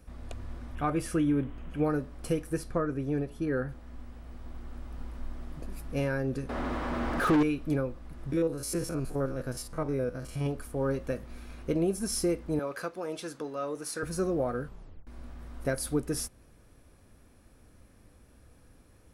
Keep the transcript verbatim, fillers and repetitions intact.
Obviously you would want to take this part of the unit here and create, you know, build a system for it, like a, probably a, a tank for it, that it needs to sit, you know, a couple inches below the surface of the water. That's what this